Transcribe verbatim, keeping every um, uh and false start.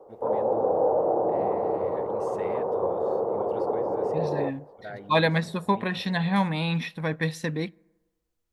como comendo é, insetos e outras coisas assim, Pois né? é. Pra ir Olha, mas se tu for pra China realmente, tu vai perceber